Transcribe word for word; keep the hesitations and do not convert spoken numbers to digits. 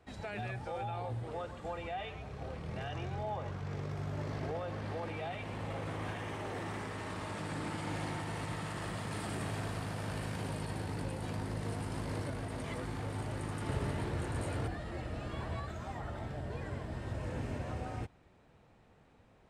Stay there for now. one twenty-eight point nine one. one twenty-eight point nine one.